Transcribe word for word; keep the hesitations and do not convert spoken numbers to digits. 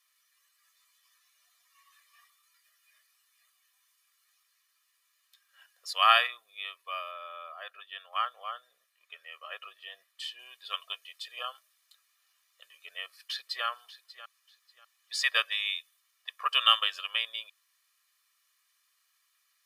That's why we have uh, hydrogen one, one, you can have hydrogen two, this one called deuterium, and you can have tritium, tritium, tritium. You see that the, the proton number is remaining